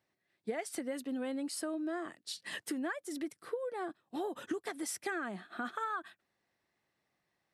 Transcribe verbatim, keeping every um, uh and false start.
Yesterday has been raining so much. Tonight is a bit cooler. Oh, look at the sky. Ha ha.